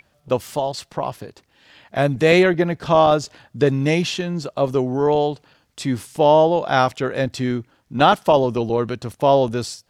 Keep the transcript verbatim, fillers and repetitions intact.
the false prophet. And they are going to cause the nations of the world to follow after and to not follow the Lord, but to follow this